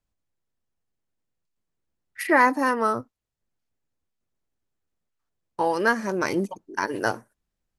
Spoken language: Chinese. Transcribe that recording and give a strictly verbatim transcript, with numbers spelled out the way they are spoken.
是 iPad 吗？哦，那还蛮简单的。